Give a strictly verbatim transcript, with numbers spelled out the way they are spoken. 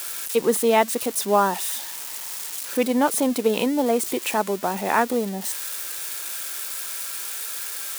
It was the advocate's wife, who did not seem to be in the least bit troubled by her ugliness.